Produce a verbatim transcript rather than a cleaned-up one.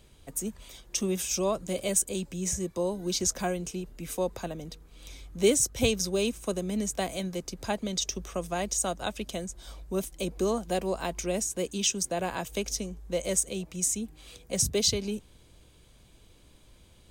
to withdraw the S A B C bill, which is currently before Parliament. This paves way for the Minister and the Department to provide South Africans with a bill that will address the issues that are affecting the S A B C, especially